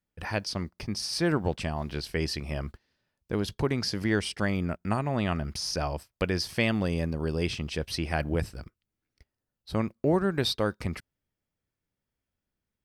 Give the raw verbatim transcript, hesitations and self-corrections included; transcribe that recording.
had some considerable challenges facing him that was putting severe strain not only on himself, but his family and the relationships he had with them. So in order to start controlling